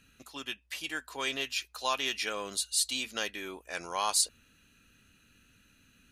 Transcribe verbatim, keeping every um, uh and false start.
included Peter Koinage, Claudia Jones, Steve Naidoo, and Ross.